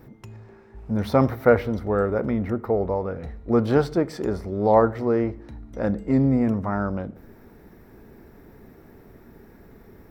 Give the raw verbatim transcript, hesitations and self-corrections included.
And there's some professions where that means you're cold all day. Logistics is largely an in the environment